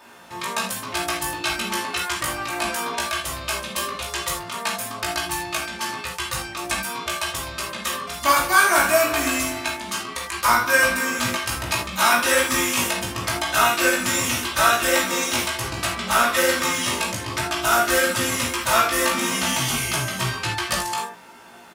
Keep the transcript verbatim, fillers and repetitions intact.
Ademi, Ademi, Ademi.